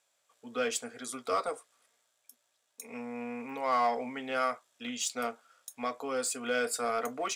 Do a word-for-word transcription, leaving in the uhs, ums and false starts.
удачных результатов. Ну а у меня лично macOS является рабочей